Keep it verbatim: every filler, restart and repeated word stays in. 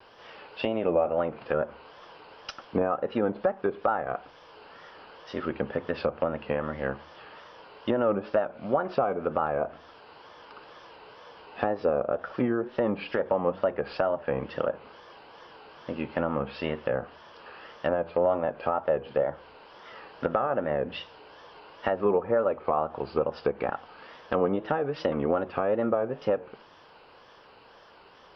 chain needle bottle length to it. Now, if you inspect this biot, see if we can pick this up on the camera here, you'll notice that one side of the biot has a, a clear, thin strip, almost like a cellophane to it. I think you can almost see it there. And that's along that top edge there. The bottom edge has little hair-like follicles that'll stick out. And when you tie this in, you want to tie it in by the tip,